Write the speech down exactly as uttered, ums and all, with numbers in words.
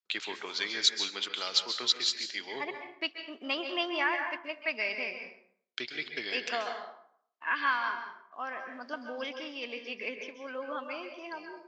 की फोटोज़ है ये स्कूल में जो क्लास फोटोज़ खींचती थी वो? अरे पिक नहीं नहीं यार पिकनिक पे गए थे। पिकनिक पे गए एक थे? अ, हाँ और मतलब बोल के ये लेके गए थे वो लोग हमें कि हम